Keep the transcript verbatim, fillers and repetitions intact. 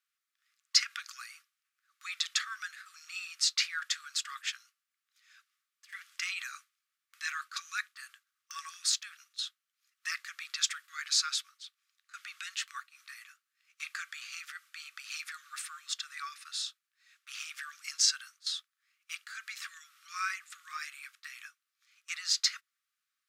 Typically, we determine who needs Tier two instruction through data that are collected on all students. That could be district-wide assessments, could be benchmarking data, it could behavior, be behavioral referrals to the office, behavioral incidents. It could be through a wide variety of data. It is typical